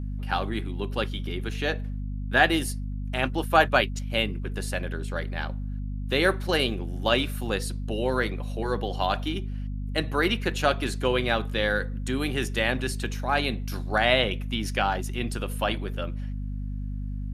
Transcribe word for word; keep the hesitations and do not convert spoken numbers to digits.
Calgary who looked like he gave a shit. That is amplified by ten with the Senators right now. They are playing lifeless, boring, horrible hockey. And Brady Tkachuk is going out there doing his damnedest to try and drag these guys into the fight with them.